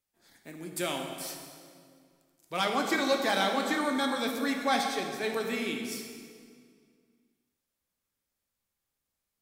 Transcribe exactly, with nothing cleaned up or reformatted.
And we don't. But I want you to look at it. I want you to remember the three questions. They were these.